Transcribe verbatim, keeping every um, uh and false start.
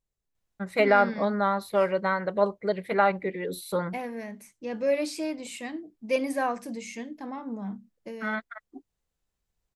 falan, Hmm, ondan sonradan da balıkları falan görüyorsun. evet. Ya böyle şey düşün. Denizaltı düşün, tamam mı? Ee, Hı